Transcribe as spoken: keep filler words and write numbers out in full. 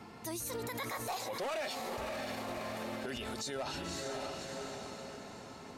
と一緒に戦って。断れ。不義不忠は